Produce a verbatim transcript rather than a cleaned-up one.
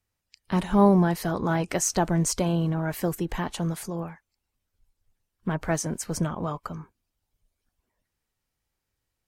At home I felt like a stubborn stain or a filthy patch on the floor. My presence was not welcome.